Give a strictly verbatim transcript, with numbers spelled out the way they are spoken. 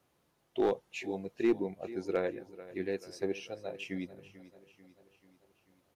То, чего мы требуем от Израиля, является совершенно очевидным.